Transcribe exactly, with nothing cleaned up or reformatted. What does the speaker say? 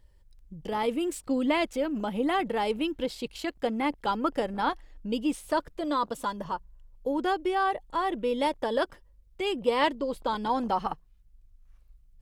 Driving स्कूलै च महिला ड्राइविंग प्रशिक्षक कन्नै कम्म करना मिगी सख्त नापसंद हा। ओह्दा ब्यहार हर बेल्लै तलख ते गैर दोस्ताना होंदा हा।